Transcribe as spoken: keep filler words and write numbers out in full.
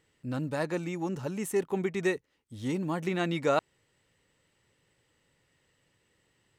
ನನ್ ಬ್ಯಾಗಲ್ಲಿ ಒಂದ್ ಹಲ್ಲಿ ಸೇರ್ಕೊಂಬಿಟಿದೆ. ಏನ್ ಮಾಡ್ಲಿ ನಾನೀಗ?